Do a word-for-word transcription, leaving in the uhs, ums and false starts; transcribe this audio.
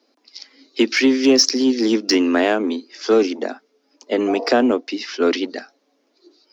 He previously lived in Miami, Florida and Micanopy, Florida.